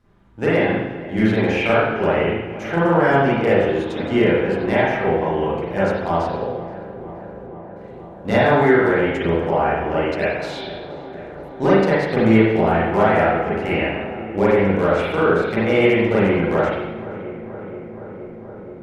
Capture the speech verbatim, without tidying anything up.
Then, using a sharp blade, trim around the edges to give as natural a look as possible. Now we are ready to apply the latex. Latex can be applied right out of the can. Wetting the brush first can aid in cleaning the brush